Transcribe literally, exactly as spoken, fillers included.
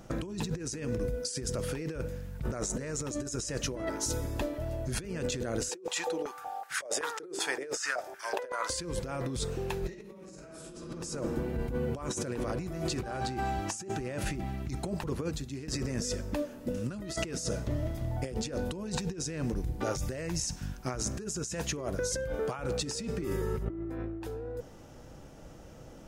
dois de dezembro, sexta-feira, das dez às dezessete horas. Venha tirar seu título, fazer transferência, alterar seus dados, regularizar sua situação. Basta levar identidade, C P F e comprovante de residência. Não esqueça, é dia dois de dezembro, das dez às dezessete horas. Participe!